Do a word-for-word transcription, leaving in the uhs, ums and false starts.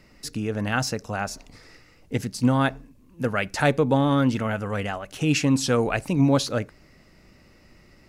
Of an asset class, if it's not the right type of bonds, you don't have the right allocation. So I think most like